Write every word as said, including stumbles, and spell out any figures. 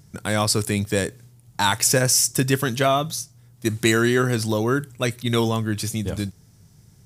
I also think that access to different jobs, the barrier has lowered. Like you no longer just need yeah. to